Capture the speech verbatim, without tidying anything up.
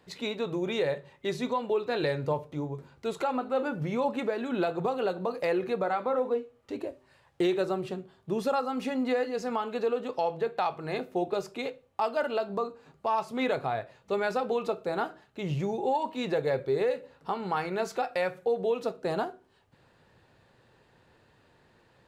इसकी जो दूरी है इसी को हम बोलते हैं लेंथ ऑफ ट्यूब। तो इसका मतलब है वी ओ की वैल्यू लगभग लगभग एल के बराबर हो गई, ठीक है, एक अजम्पशन। दूसरा अजम्पशन जो है, जैसे मान के चलो जो ऑब्जेक्ट आपने फोकस के अगर लगभग पास में ही रखा है तो हम ऐसा बोल सकते हैं ना कि यूओ की जगह पे हम माइनस का एफ ओ बोल सकते हैं ना।